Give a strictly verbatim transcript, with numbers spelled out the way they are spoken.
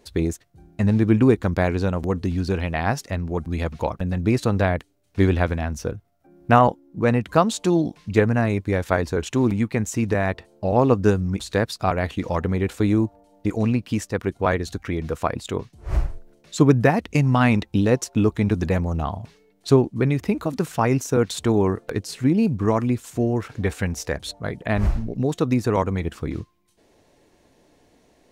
space. And then we will do a comparison of what the user had asked and what we have got. And then based on that, we will have an answer. Now, when it comes to Gemini A P I file search tool, you can see that all of the steps are actually automated for you. The only key step required is to create the file store. So with that in mind, let's look into the demo now. So when you think of the file search store, it's really broadly four different steps, right? And most of these are automated for you.